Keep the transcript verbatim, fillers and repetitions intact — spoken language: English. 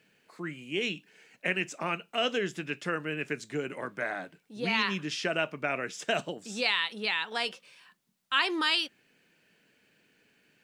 create, and it's on others to determine if it's good or bad. Yeah. We need to shut up about ourselves. Yeah, yeah. Like, I might